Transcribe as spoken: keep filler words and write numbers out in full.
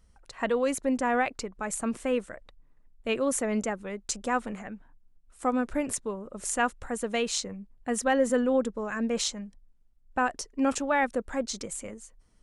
had always been directed by some favourite, they also endeavoured to govern him from a principle of self-preservation as well as a laudable ambition, but not aware of the prejudices